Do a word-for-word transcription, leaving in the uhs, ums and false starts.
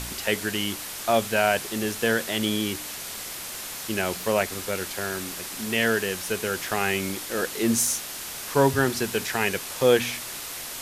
integrity of that? And is there any, you know, for lack of a better term, like narratives that they're trying or in programs that they're trying to push